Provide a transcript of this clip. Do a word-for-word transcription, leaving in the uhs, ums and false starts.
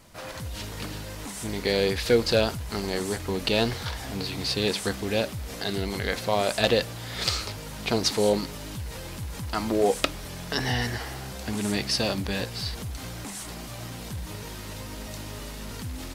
I'm going to go filter, I'm going to go ripple again, and as you can see it's rippled it, and then I'm going to go file, edit, transform, and warp, and then I'm going to make certain bits